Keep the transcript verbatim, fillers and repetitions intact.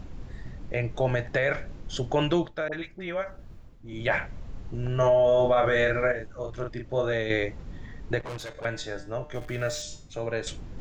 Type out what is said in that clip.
en cometer su conducta delictiva y ya, no va a haber otro tipo de, de consecuencias, ¿no? ¿Qué opinas sobre eso?